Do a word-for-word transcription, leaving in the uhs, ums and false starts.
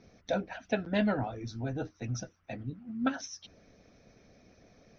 Don't have to memorize whether things are feminine or masculine.